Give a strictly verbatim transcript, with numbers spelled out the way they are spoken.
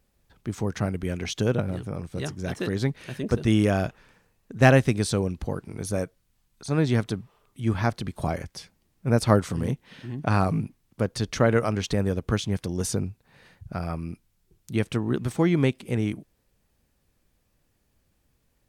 before trying to be understood. I don't, yeah. I don't know if that's yeah, exact that's phrasing, I think but so. the uh, that I think is so important is that sometimes you have to you have to be quiet, and that's hard for mm-hmm. me. Mm-hmm. Um, but to try to understand the other person, you have to listen. Um, you have to re- before you make any